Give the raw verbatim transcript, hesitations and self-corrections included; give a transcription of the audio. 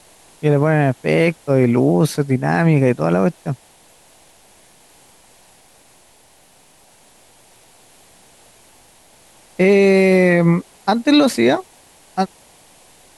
Y le ponen efectos y luces, dinámica y toda la cuestión. Eh, Antes lo hacía, an-